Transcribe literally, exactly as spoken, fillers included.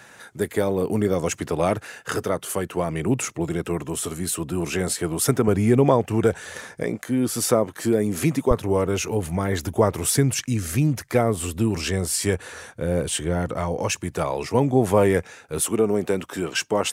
daquela unidade hospitalar. Retrato feito há minutos pelo diretor do Serviço de Urgência do Santa Maria, numa altura em que se sabe que em vinte e quatro horas houve mais de quatrocentos e vinte casos de urgência a chegar ao hospital. João Gouveia assegura, no entanto, que a resposta